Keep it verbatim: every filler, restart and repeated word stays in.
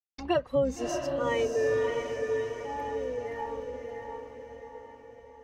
I got close this time.